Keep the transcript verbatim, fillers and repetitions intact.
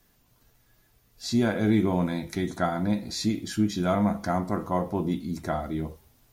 Sia Erigone che il cane si suicidarono accanto al corpo di Icario.